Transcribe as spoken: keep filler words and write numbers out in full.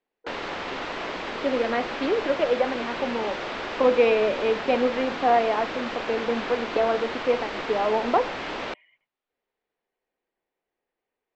que se llama Speed, creo que ella maneja como, como que eh, Keanu Reeves eh, hace un papel de un policía o algo así que desactiva bombas.